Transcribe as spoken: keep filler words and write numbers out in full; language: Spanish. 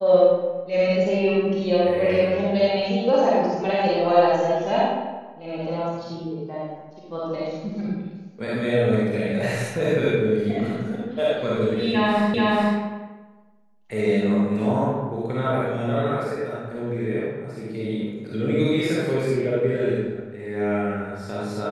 o le metes ahí un poquillo. Por ejemplo, en México se acostumbra que luego a la salsa le metemos chile, acá, chipotle. Me, me dieron mucha ganas de México cuando dijiste. Eh, no, no, busco una, re- como no era una receta, es un video, así que lo único que hice fue simular bien la letra. Era salsa